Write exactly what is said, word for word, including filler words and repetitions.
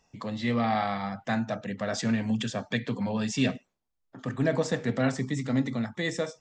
conlleva tanta preparación en muchos aspectos como vos decías. Porque una cosa es prepararse físicamente con las pesas,